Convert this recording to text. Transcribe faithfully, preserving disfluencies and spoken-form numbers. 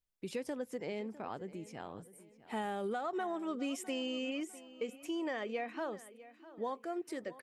Be sure to listen in for all the details. Hello, my wonderful beasties. It's Tina, your host. Welcome to the